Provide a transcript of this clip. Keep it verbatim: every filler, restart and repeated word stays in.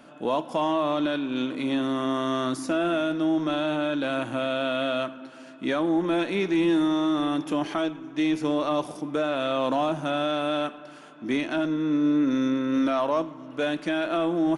وقال الإنسان ما لها يومئذ تحدث أخبارها بأن ربك أوحى